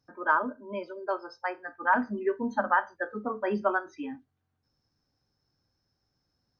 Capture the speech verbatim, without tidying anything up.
natural n'és un dels espais naturals millor conservats de tot el País Valencià.